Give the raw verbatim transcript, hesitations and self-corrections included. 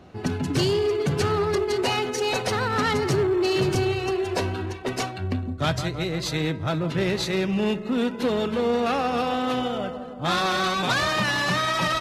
কাছে এসে ভালোবেসে মুখ তোলো আজ।